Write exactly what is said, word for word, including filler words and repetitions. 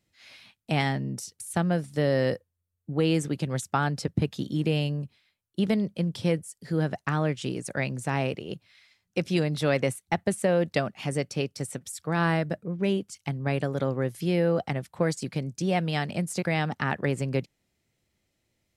And some of the ways we can respond to picky eating, even in kids who have allergies or anxiety. If you enjoy this episode, don't hesitate to subscribe, rate, and write a little review. And of course, you can D M me on Instagram at Raising Good.